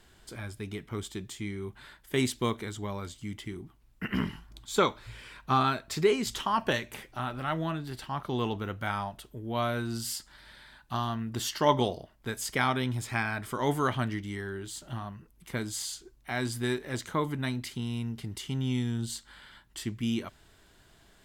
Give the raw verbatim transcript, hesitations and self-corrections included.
as they get posted to Facebook as well as YouTube. So uh, today's topic uh, that I wanted to talk a little bit about was um, the struggle that scouting has had for over one hundred years, um, because as the as COVID nineteen continues to be a